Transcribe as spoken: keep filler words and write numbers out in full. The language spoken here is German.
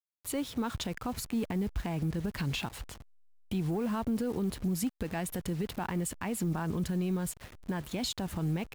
macht Tschaikowski eine prägende Bekanntschaft. Die wohlhabende und musikbegeisterte Witwe eines Eisenbahnunternehmers, Nadjeschda von Meck,